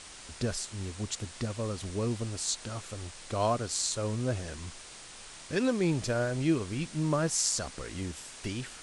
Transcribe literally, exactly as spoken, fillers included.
destiny of which the devil has woven the stuff and God has sewn the hem. In the meantime, you have eaten my supper, you thief.